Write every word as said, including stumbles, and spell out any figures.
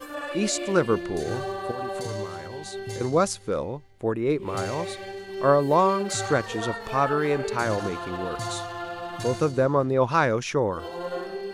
East Liverpool, forty-four miles, and Westville, forty-eight miles, are long stretches of pottery and tile-making works, both of them on the Ohio shore.